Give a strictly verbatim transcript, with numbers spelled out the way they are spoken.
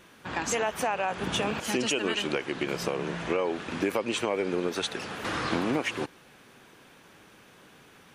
Acasă. De la țară aducem. Sincer, nu știu dacă e bine sau nu. Vreau, de fapt, nici nu avem de unde să știm. Nu știu.